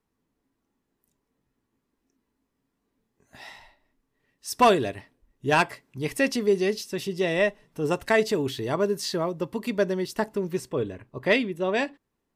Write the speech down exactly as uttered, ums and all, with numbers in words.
Spoiler. Jak nie chcecie wiedzieć, co się dzieje, to zatkajcie uszy. Ja będę trzymał, dopóki będę mieć tak, to mówię spoiler. Ok, widzowie?